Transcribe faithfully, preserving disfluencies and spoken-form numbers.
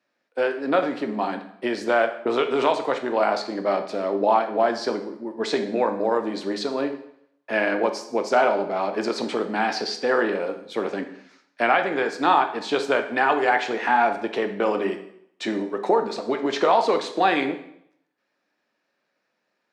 Uh, another thing to keep in mind is that there's also a question people are asking about uh, why why is it like we're seeing more and more of these recently, and what's what's that all about? Is it some sort of mass hysteria sort of thing? And I think that it's not. It's just that now we actually have the capability to record this, which could also explain